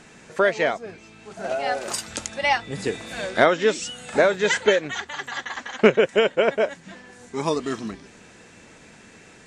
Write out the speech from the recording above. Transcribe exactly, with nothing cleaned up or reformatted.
Fresh oh, out. What's there you go. Spit out. Me too. That was just that was just spitting. Well, hold that beer for me.